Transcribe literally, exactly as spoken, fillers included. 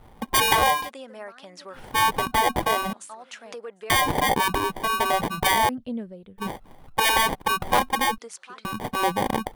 The Americans were all trained. They would very innovative dispute.